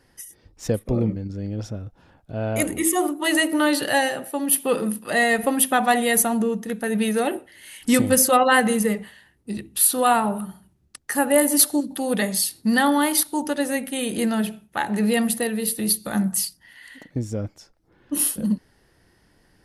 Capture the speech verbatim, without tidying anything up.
Isso é pelo menos é engraçado. Uh, E, e só depois é que nós ah, fomos, pa- eh, fomos para a avaliação do TripAdvisor e o sim. pessoal lá dizer: Pessoal, cadê as esculturas? Não há esculturas aqui. E nós, pá, devíamos ter visto isto antes. Exato.